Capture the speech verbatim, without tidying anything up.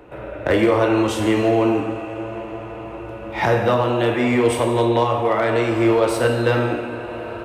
أيها المسلمون، حذر النبي صلى الله عليه وسلم